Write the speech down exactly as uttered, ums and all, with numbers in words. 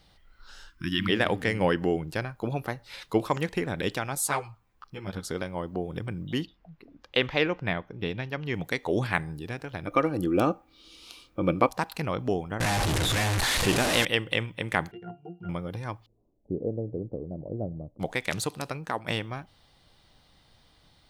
Thì Diệm nghĩ là ok, ngồi buồn cho nó, cũng không phải, cũng không nhất thiết là để cho nó xong, nhưng mà thực sự là ngồi buồn để mình biết. Em thấy lúc nào cũng vậy, nó giống như một cái củ hành vậy đó, tức là nó có rất là nhiều lớp, mà mình bóc tách cái nỗi buồn đó ra thì thực ra thì đó, em em em em cầm cái bút, mọi người thấy không? Thì em đang tưởng tượng là mỗi lần mà một cái cảm xúc nó tấn công em á,